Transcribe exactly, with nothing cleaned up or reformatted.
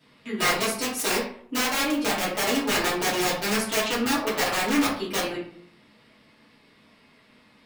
Logistics સહિત નાદારી જાહેર કરી વોલન્ટરી એડમિનિસ્ટ્રેશનમાં ઉતરવાનું નક્કી કર્યું.